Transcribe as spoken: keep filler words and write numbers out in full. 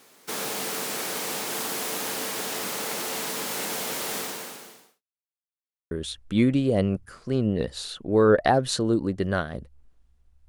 Beauty and cleanness were absolutely denied.